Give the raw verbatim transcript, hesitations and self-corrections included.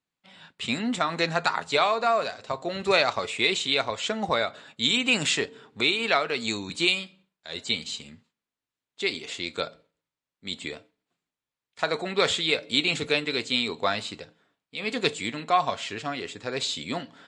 平常跟他打交道的，他工作也好，学习也好，生活也好，一定是围绕着有金而进行，这也是一个秘诀。他的工作事业一定是跟这个金有关系的，因为这个局中刚好时伤也是他的喜用，